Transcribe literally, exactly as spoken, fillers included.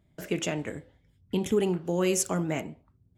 of your gender, including boys or men.